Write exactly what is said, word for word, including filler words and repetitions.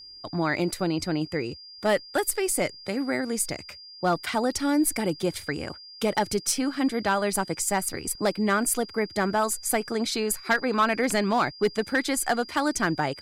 more in twenty twenty-three. But let's face it, they rarely stick. Well, Peloton's got a gift for you. Get up to two hundred dollars off accessories like non-slip grip dumbbells, cycling shoes, heart rate monitors, and more with the purchase of a Peloton bike